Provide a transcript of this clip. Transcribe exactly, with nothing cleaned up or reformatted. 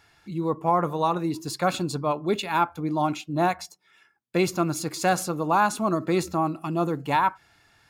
You were part of a lot of these discussions about which app do we launch next based on the success of the last one or based on another gap.